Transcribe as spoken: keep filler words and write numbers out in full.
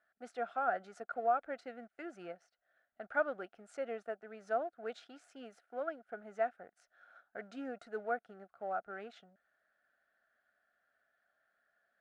Mister Hodge is a cooperative enthusiast, and probably considers that the result which he sees flowing from his efforts are due to the working of cooperation.